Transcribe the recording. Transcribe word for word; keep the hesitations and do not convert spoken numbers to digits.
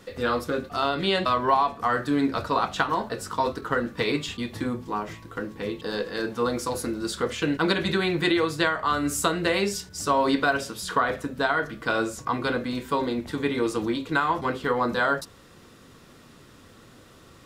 announcement. Uh, me and uh, Rob are doing a collab channel. It's called The Current Page, YouTube slash The Current Page. Uh, uh, the link's also in the description. I'm gonna be doing videos there on Sundays, so you better subscribe to there because I'm gonna be filming two videos a week now, one here, one there.